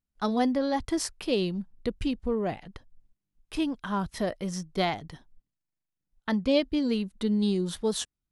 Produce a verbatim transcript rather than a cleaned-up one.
And when the letters came, the people read, "King Arthur is dead." And they believed the news was